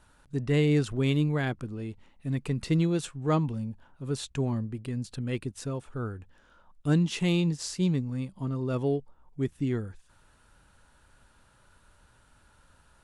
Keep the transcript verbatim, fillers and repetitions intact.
The day is waning rapidly, and a continuous rumbling of a storm begins to make itself heard, unchained seemingly on a level with the earth.